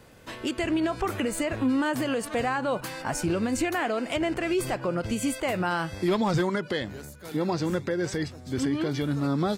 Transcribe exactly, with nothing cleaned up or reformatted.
y terminó por crecer más de lo esperado. Así lo mencionaron en entrevista con Notisistema. Íbamos a hacer un E P, íbamos a hacer un E P de seis, de seis uh-huh. canciones nada más.